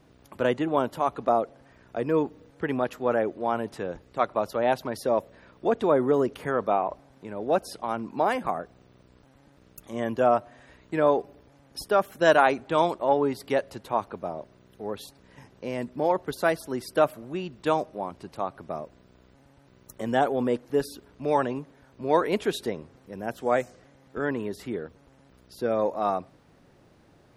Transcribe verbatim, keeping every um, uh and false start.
but I did want to talk about, I knew pretty much what I wanted to talk about, so I asked myself, what do I really care about? You know, what's on my heart? And, uh, you know, stuff that I don't always get to talk about, or and more precisely, stuff we don't want to talk about. And that will make this morning more interesting, and that's why Ernie is here. So, uh,